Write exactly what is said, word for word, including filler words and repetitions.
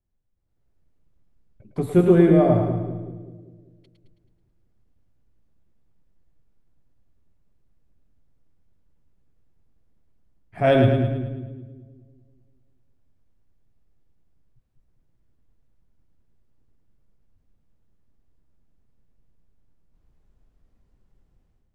قصته ايه بقى؟ حلو.